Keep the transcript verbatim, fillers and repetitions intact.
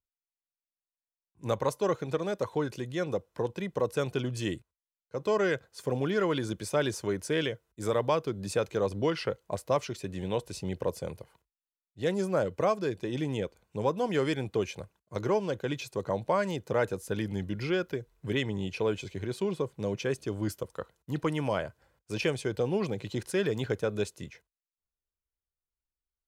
На просторах интернета ходит легенда про три процента людей, которые сформулировали и записали свои цели и зарабатывают в десятки раз больше оставшихся девяноста семи процентов. Я не знаю, правда это или нет, но в одном я уверен точно. Огромное количество компаний тратят солидные бюджеты, времени и человеческих ресурсов на участие в выставках, не понимая, зачем все это нужно и каких целей они хотят достичь.